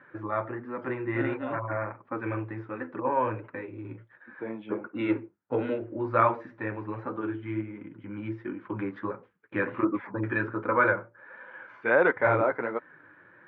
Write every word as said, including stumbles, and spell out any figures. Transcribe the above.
lá para eles aprenderem uhum. a fazer manutenção eletrônica e, e como usar o sistema, os lançadores de, de míssil e foguete lá, que era o produto da empresa que eu trabalhava. Sério? Caraca, o negócio